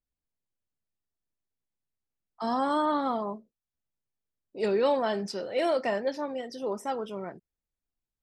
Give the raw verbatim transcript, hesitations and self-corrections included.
哦，有用吗？你觉得？因为我感觉那上面就是我下过这种软件。